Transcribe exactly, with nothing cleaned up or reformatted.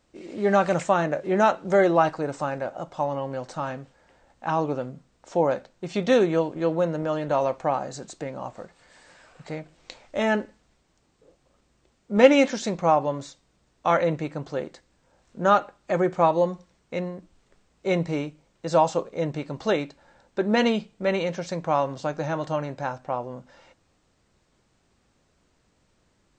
you're not going to find, a, you're not very likely to find a, a polynomial time algorithm for it. If you do, you'll you'll win the million dollar prize that's being offered. Okay, and many interesting problems are N P complete. Not every problem in N P is also N P complete, but many many interesting problems like the Hamiltonian path problem